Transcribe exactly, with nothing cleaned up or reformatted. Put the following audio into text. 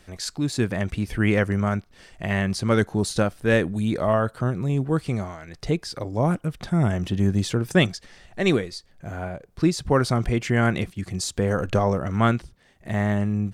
an exclusive M P three every month, and some other cool stuff that we are currently working on. It takes a lot of time to do these sort of things. Anyways, uh, please support us on Patreon if you can spare a dollar a month, and